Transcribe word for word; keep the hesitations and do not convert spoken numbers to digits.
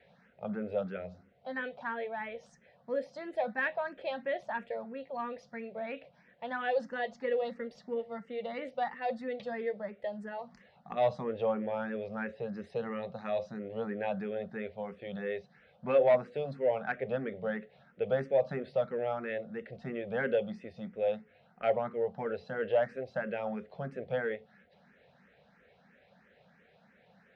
I'm Denzel Johnson. And I'm Callie Rice. Well, the students are back on campus after a week-long spring break. I know I was glad to get away from school for a few days, but how did you enjoy your break, Denzel? I also enjoyed mine. It was nice to just sit around the house and really not do anything for a few days. But while the students were on academic break, the baseball team stuck around and they continued their W C C play. Our Bronco reporter Sarah Jackson sat down with Quentin Perry